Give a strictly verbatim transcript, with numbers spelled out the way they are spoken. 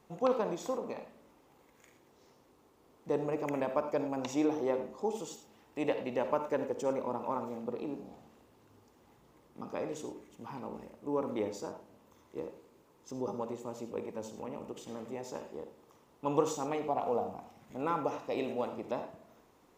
kumpulkan di surga. Dan mereka mendapatkan manzilah yang khusus, tidak didapatkan kecuali orang-orang yang berilmu. Maka ini subhanallah ya, luar biasa ya, sebuah motivasi bagi kita semuanya untuk senantiasa ya membersamai para ulama, menambah keilmuan kita,